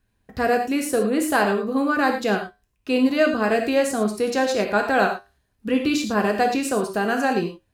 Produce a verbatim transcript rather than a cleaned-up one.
ठारांतली सगळीं सार्वभौम राज्यां केंद्रीय भारतीय संस्थेच्या शेकातळा ब्रिटीश भारताचीं संस्थानां जालीं.